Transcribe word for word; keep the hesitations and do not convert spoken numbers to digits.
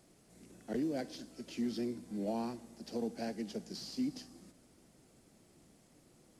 Are you actually accusing moi, the total package, of deceit?